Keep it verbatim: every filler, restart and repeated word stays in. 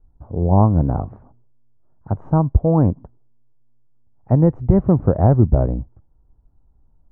long enough, at some point, and it's different for everybody,